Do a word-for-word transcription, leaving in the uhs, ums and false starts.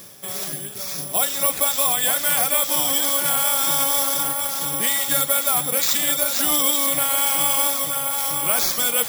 آی رفقای مهربونم دیگه به لب رسیده جونم رسم